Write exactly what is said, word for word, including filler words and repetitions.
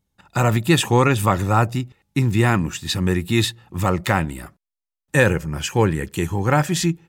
Αραβικές χώρες, Βαγδάτη, Ινδιάνους της Αμερικής, Βαλκάνια. Έρευνα, σχόλια και ηχογράφηση